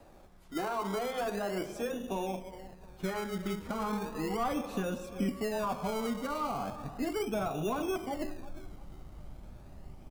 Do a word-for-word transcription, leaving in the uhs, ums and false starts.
Now man that is sinful can become righteous before a holy God. Isn't that wonderful?